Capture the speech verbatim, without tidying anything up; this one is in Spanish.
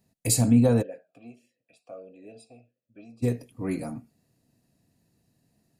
Es amiga de la actriz estadounidense Bridget Regan.